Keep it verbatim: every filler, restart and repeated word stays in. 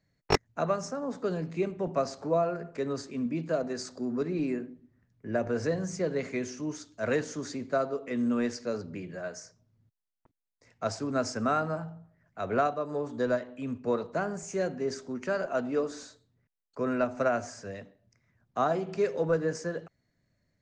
Avanzamos con el tiempo pascual que nos invita a descubrir la presencia de Jesús resucitado en nuestras vidas. Hace una semana hablábamos de la importancia de escuchar a Dios con la frase: hay que obedecer